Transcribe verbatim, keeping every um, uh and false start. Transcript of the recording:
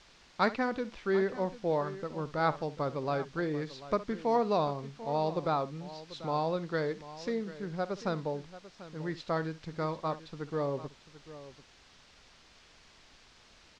I counted three or four that were baffled by the light breeze, but before long all the Bowdens, small and great, seemed to have assembled, and we started to go up to the grove.